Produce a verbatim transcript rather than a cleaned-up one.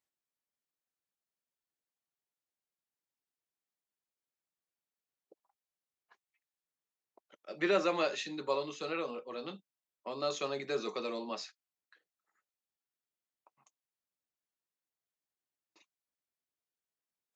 Biraz ama şimdi balonu söner oranın. Ondan sonra gideriz, o kadar olmaz.